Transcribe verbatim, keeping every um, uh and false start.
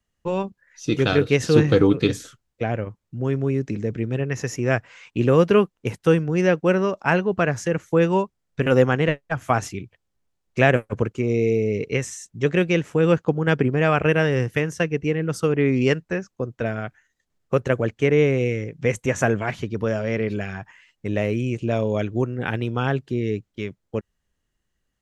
Sí, Yo creo claro, que eso es, súper útil. es, claro, muy, muy útil, de primera necesidad. Y lo otro, estoy muy de acuerdo, algo para hacer fuego, pero de manera fácil. Claro, porque es, yo creo que el fuego es como una primera barrera de defensa que tienen los sobrevivientes contra, contra cualquier eh, bestia salvaje que pueda haber en la, en la isla o algún animal que, que por